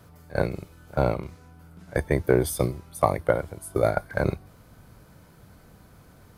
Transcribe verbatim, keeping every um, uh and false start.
And um, I think there's some sonic benefits to that. And